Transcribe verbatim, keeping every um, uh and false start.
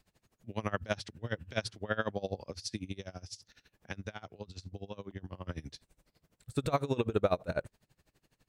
won our best best wearable of C E S, and that will just blow your mind. So talk a little bit about that.